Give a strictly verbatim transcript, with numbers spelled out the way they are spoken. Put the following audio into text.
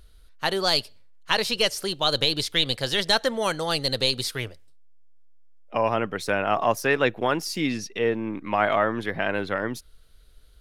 How do, like, how does she get sleep while the baby's screaming? Because there's nothing more annoying than a baby screaming. Oh, one hundred percent. I'll say, like, once he's in my arms or Hannah's arms,